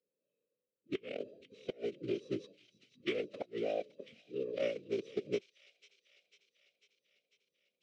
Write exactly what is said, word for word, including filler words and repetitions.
you know, so this is, you know, coming off, uh, this, this